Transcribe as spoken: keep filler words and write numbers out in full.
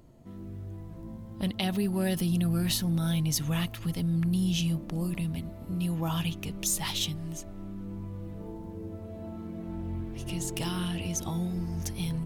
And everywhere the universal mind is racked with amnesia, boredom, and neurotic obsessions. Because God is old and